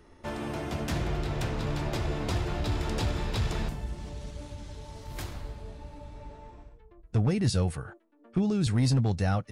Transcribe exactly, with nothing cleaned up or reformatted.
The wait is over. Hulu's Reasonable Doubt